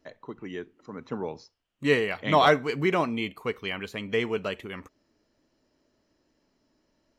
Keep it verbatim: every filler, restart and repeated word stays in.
quickly from the Timberwolves. Yeah, yeah. yeah. No, I, we don't need quickly. I'm just saying they would like to improve.